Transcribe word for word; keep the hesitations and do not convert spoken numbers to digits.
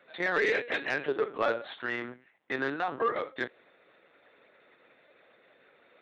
carry it and enter the bloodstream in a number of different